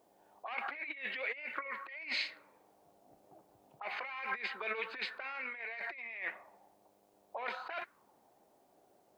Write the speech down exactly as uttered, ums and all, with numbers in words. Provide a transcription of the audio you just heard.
और फिर ये जो एक करोड़ तेईस अफराद इस बलूचिस्तान में रहते हैं और सब